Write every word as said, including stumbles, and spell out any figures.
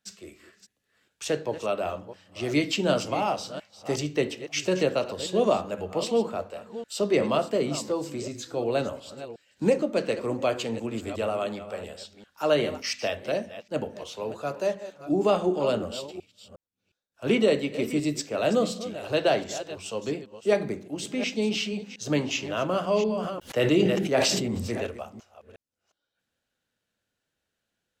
Předpokládám, že většina z vás, kteří teď čtete tato slova nebo posloucháte, v sobě máte jistou fyzickou lenost. Nekopete krumpáčem kvůli vydělávání peněz, ale jen čtete nebo posloucháte úvahu o lenosti. Lidé díky fyzické lenosti hledají způsoby, jak být úspěšnější s menší námahou, tedy jak s tím vydrbat.